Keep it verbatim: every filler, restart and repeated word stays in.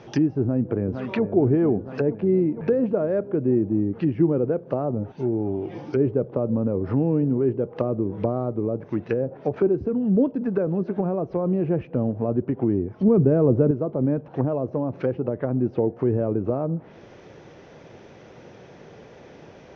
notícias na imprensa. O que ocorreu é que, desde a época de, de que Gilma era deputada, o ex-deputado Manuel Júnior, o ex-deputado Bado, lá de Cuité, ofereceram um monte de denúncias com relação à minha gestão, lá de Picuí. Uma delas era exatamente com relação à festa da carne de sol que foi realizada,